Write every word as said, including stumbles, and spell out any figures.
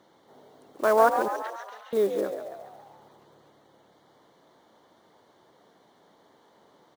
My walking confuse you.